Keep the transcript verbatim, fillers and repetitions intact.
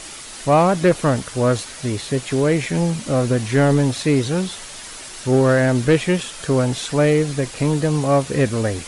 Far different was the situation of the German Caesars, who were ambitious to enslave the kingdom of Italy.